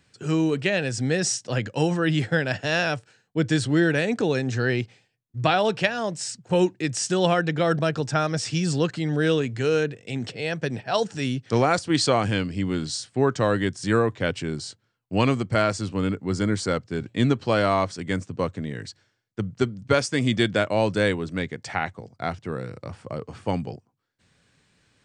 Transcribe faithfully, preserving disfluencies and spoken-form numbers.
who again has missed like over a year and a half with this weird ankle injury. By all accounts, quote, it's still hard to guard Michael Thomas. He's looking really good in camp and healthy. The last we saw him, he was four targets, zero catches. One of the passes when it was intercepted in the playoffs against the Buccaneers. The the best thing he did that all day was make a tackle after a, a, a fumble.